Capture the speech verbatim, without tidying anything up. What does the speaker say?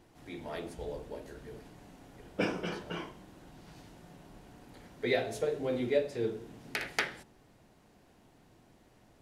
be mindful of what you're doing. You know, so. But yeah, when you get to